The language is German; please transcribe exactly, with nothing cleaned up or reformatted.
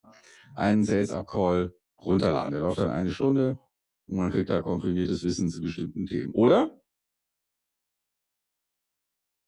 einen Sales-Up-Call runterladen. Der läuft dann eine Stunde und man kriegt da komprimiertes Wissen zu bestimmten Themen. Oder